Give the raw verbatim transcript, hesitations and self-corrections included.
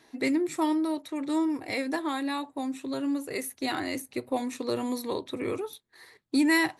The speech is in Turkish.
Benim şu anda oturduğum evde hala komşularımız eski, yani eski komşularımızla oturuyoruz. Yine